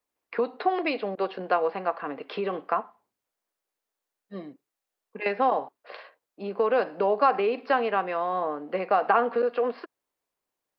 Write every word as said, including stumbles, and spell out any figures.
교통비 정도 준다고 생각하면 돼. 기름값. 음. 그래서 이거를 너가 내 입장이라면 내가 난 그래서 좀